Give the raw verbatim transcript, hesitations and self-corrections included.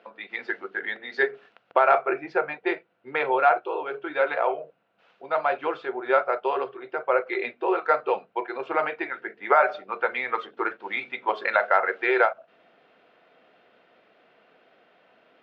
contingencia que usted bien dice, para precisamente mejorar todo esto y darle aún una mayor seguridad a todos los turistas para que en todo el cantón, porque no solamente en el festival, sino también en los sectores turísticos, en la carretera,